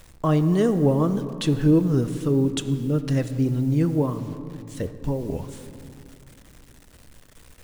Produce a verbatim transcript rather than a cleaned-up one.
I know one to whom the thought would not have been a new one, said Polwarth.